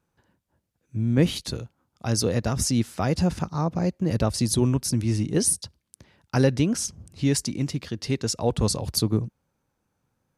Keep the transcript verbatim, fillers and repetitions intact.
möchte. Also er darf sie weiterverarbeiten, er darf sie so nutzen, wie sie ist. Allerdings, hier ist die Integrität des Autors auch zu